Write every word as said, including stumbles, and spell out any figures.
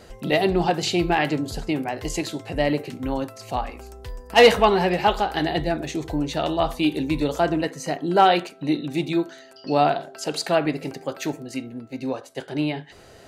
لأنه هذا الشيء ما عجب المستخدمين مع الاس إكس وكذلك النوت خمسة. هذه أخبارنا لهذه الحلقة. أنا أدهم، أشوفكم إن شاء الله في الفيديو القادم. لا تنسى لايك للفيديو وسبسكرايب إذا كنت تبغى تشوف مزيد من الفيديوهات التقنية.